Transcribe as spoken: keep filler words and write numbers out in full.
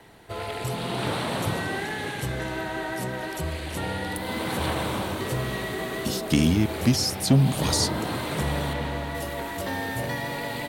Ich gehe bis zum Wasser.